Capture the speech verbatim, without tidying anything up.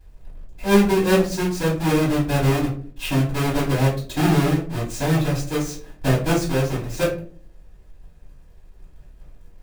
Cambridge Essex appealed Mary. She pointed out to me with some justice that this was an